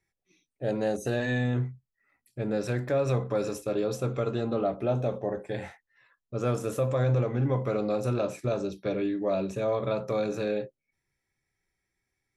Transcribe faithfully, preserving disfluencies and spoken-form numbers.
En ese, en ese caso, pues estaría usted perdiendo la plata porque, o sea, usted está pagando lo mismo, pero no hace las clases, pero igual se ahorra todo ese,